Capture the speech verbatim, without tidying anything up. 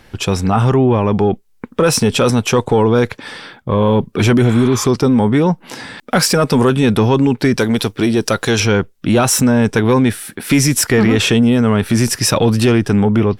čas na hru, alebo presne čas na čokoľvek, že by ho vyrusil ten mobil. Ak ste na tom v rodine dohodnutí, tak mi to príde také, že jasné, tak veľmi fyzické uh-huh. riešenie, normálne fyzicky sa oddelí ten mobil od